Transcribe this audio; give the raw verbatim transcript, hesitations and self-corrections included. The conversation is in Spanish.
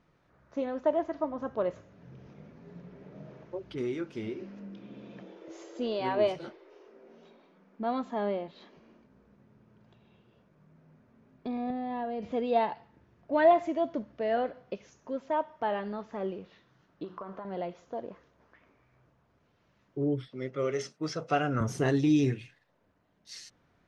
Sí, me gustaría ser famosa por eso. Ok, ok, Sí, me a ver, gusta. vamos a ver. Eh, a ver, sería, ¿cuál ha sido tu peor excusa para no salir? Y cuéntame la historia. Uf, mi peor excusa para no salir.